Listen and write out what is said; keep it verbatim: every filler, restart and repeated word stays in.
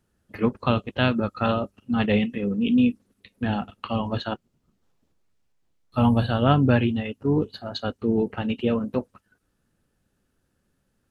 grup kalau kita bakal ngadain reuni nih. Nah, kalau nggak salah, kalau nggak salah Mbak Rina itu salah satu panitia untuk